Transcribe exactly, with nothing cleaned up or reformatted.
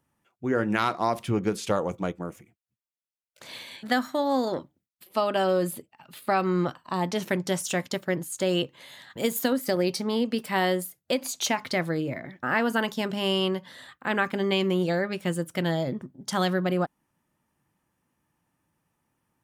we are not off to a good start with Mike Murphy. The whole photos from a different district, different state is so silly to me because it's checked every year. I was on a campaign. I'm not going to name the year because it's going to tell everybody what